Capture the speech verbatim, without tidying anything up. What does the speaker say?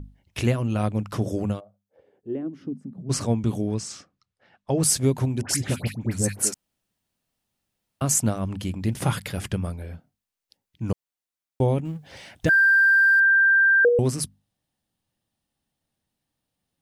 Kläranlagen und Corona, Lärmschutz in Großraumbüros, Auswirkungen des Zigarettengesetzes, Maßnahmen gegen den Fachkräftemangel. Neu worden, da